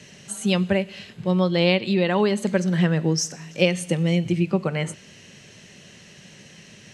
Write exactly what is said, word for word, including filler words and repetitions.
Siempre podemos leer y ver, uy, este personaje me gusta, este, me identifico con este.